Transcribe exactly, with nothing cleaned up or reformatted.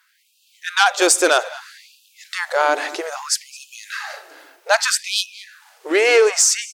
And not just in a, dear God, give me the Holy Spirit. Not just the really seek